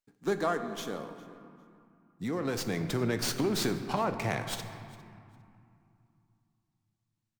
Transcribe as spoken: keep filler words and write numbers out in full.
The Garden Show. You're listening to an exclusive podcast.